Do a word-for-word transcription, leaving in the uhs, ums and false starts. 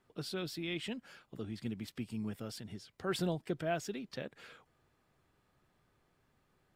Association, although he's going to be speaking with us in his personal capacity. Ted.